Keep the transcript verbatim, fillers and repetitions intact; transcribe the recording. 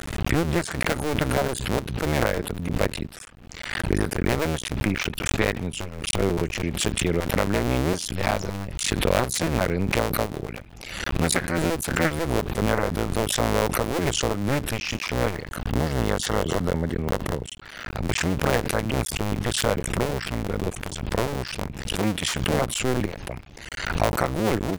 пьют, дескать, какую-то гадость, вот и помирают от гепатитов. Газета «Ведомости» пишет, в пятницу, в свою очередь, цитирую, отравления не связаны с ситуацией на рынке алкоголя. У нас, оказывается, каждый год помирают от этого самого алкоголя сорок две тысячи человек. Можно я сразу задам один вопрос? А почему про это агентство не писали в прошлом году, в позапрошлом? Смотрите ситуацию летом. Алкоголь, вот